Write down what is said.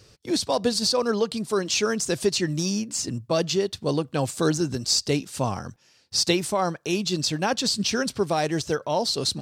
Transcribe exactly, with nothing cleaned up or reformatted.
You a small business owner looking for insurance that fits your needs and budget? Well, look no further than State Farm. State Farm agents are not just insurance providers, they're also small